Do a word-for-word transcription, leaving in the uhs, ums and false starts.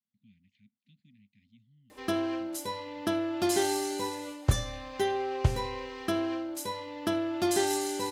กว่านะครับก็คือนาฬิกายี่ห้อ